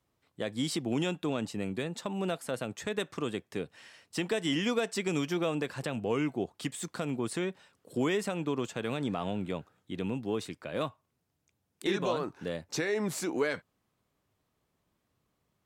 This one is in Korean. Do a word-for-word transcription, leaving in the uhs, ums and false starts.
약 이십오 년 동안 진행된 천문학 사상 최대 프로젝트. 지금까지 인류가 찍은 우주 가운데 가장 멀고 깊숙한 곳을 고해상도로 촬영한 이 망원경. 이름은 무엇일까요? 일 번, 네. 제임스 웹.